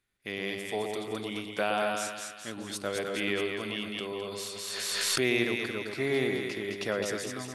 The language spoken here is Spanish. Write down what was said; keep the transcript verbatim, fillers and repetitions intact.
eh, fotos bonitas, me gusta ver videos bonitos, pero creo que, que, que a veces uno